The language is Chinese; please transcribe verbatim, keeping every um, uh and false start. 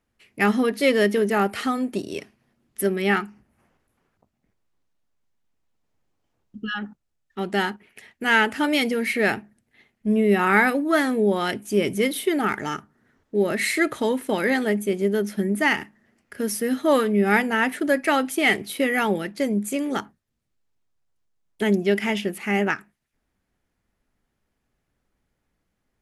然后这个就叫汤底，怎么样？好的，那汤面就是女儿问我姐姐去哪儿了，我矢口否认了姐姐的存在，可随后女儿拿出的照片却让我震惊了。那你就开始猜吧。